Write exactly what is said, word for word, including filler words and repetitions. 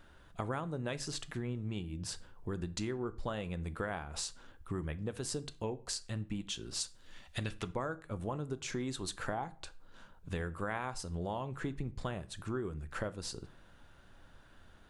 Around the nicest green meads, where the deer were playing in the grass, grew magnificent oaks and beeches, and if the bark of one of the trees was cracked, there grass and long creeping plants grew in the crevices.